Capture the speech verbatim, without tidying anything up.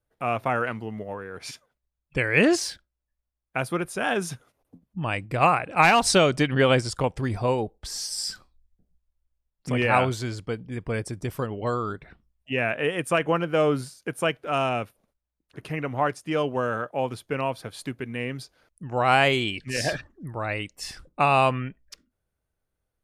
uh, Fire Emblem Warriors. There is? That's what it says. My God. I also didn't realize it's called Three Hopes. It's like yeah. houses, but but it's a different word. Yeah, it's like one of those, it's like uh, the Kingdom Hearts deal where all the spinoffs have stupid names. Right. Yeah. Right. Um,